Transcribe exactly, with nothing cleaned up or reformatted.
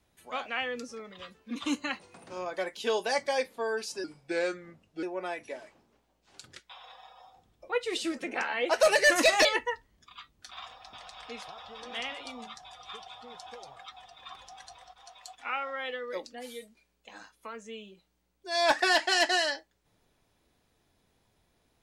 Oh, now you're in the zone again. Oh, I gotta kill that guy first, and then the one-eyed guy. Why'd you shoot the guy? I thought I got skipped! He's mad at you. Alright, alright, oh. Now you're ah, fuzzy.